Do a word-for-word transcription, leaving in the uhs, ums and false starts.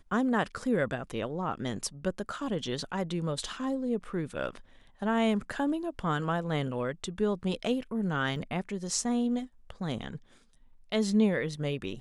I'm not clear about the allotments, but the cottages I do most highly approve of, and I am coming upon my landlord to build me eight or nine after the same plan, as near as may be.